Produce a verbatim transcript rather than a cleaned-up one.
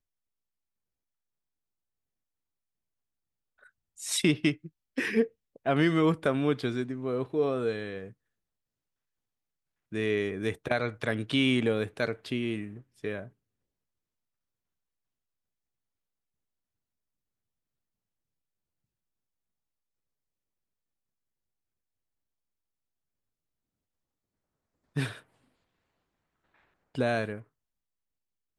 Sí, a mí me gusta mucho ese tipo de juego de, de, de estar tranquilo, de estar chill, o sea. Claro.